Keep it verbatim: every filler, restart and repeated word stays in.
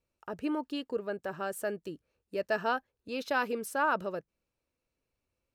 अभिमुखीकुर्वन्तः सन्ति, यतः एषा हिंसा अभवत्।